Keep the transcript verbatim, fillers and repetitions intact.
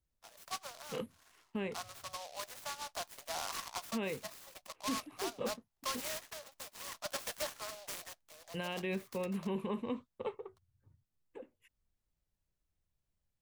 多分、はい。あの、そのおじさまたちが遊びはい。やすいところな、な、というふうに私たちは踏んでいるっていうだけななんですけど。るほど。